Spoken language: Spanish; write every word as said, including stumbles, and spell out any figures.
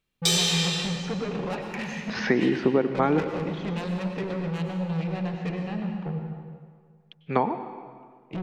Súper rascas. Sí, súper mala. Originalmente los enanos no iban a ser enanos, po. ¿No?